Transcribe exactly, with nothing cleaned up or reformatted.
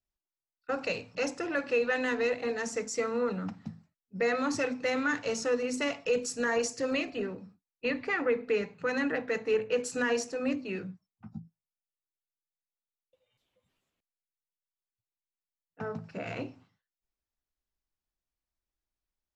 Ok, esto es lo que iban a ver en la sección uno. Vemos el tema, eso dice, it's nice to meet you. You can repeat, pueden repetir, it's nice to meet you. Ok.